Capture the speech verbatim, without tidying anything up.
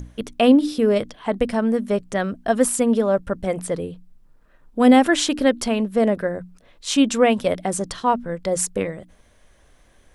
Amy Hewitt had become the victim of a singular propensity. Whenever she could obtain vinegar, she drank it as a toper does spirit.